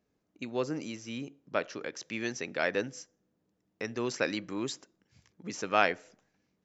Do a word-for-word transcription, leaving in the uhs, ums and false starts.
It wasn't easy, but through experience and guidance, and though slightly bruised, we survived.